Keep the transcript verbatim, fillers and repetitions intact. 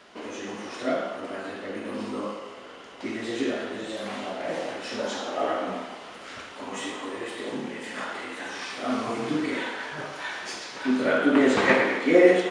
Yo soy un frustrado, me parece que aquí todo el mundo dice eso y la gente se llama a la cabeza, no suena esa palabra como, como si joder este hombre, fíjate, está asustado, ¿no? ¿Y tú qué? Tú, tú tienes el jefe que quieres,